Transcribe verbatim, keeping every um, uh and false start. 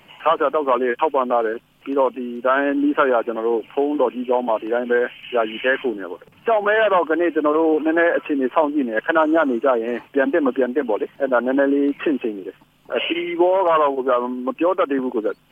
ခါစားတော့ကလေးထောက်ပံ့ထားတယ်ပြီးတော့ဒီတိုင်းနိစ္စရကျွန်တော်တို့ဖုံးတော်ကြီးကျောင်းမှာဒီတိုင်းပဲယာယီတဲခုနေပေါ့ကြောင်မဲကတော့ခနေ့ကျွန်တော်တို့နည်းနည်းအခြေအနေစောင့်ကြည့်နေခဏညနေကြရင်ပြန်တက်မပြန်တက်ပေါ့လေအဲ့ဒါနည်းနည်းလေးချင့်ချင်းနေတယ်အစီဘောကတော့ကိုပြမပြောတတ်သေးဘူးကိုပြ